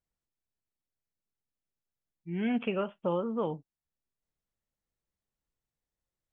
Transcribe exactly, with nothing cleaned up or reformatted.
Hum, que gostoso.